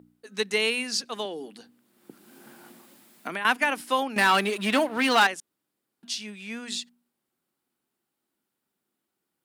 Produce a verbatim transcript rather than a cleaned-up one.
the days of old. I mean, I've got a phone now, and you, you don't realize how much you use